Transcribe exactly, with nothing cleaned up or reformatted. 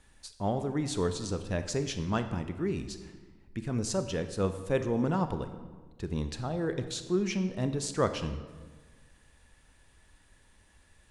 All the resources of taxation might by degrees become the subjects of federal monopoly, to the entire exclusion and destruction